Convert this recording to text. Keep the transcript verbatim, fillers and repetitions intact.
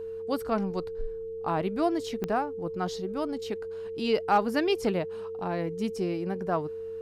Вот, скажем, вот а, ребеночек, да, вот наш ребеночек. И, а вы заметили, а, дети иногда вот